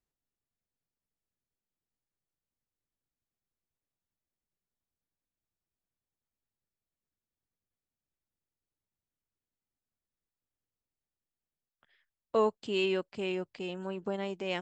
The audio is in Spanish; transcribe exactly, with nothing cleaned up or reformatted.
Ok, ok, ok, muy buena idea.